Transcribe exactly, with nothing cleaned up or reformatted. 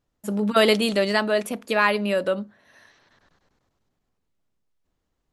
Bu böyle değildi. Önceden böyle tepki vermiyordum.